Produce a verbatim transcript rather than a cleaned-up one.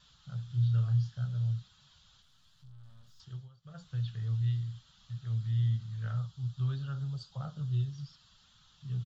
A fim de dar uma arriscada, mano. Mas eu gosto bastante, velho. Eu vi, eu vi já, os dois eu já vi umas quatro vezes. E eu